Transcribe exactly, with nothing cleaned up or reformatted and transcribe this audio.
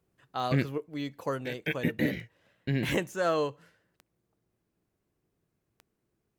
because uh, we coordinate quite a bit. And so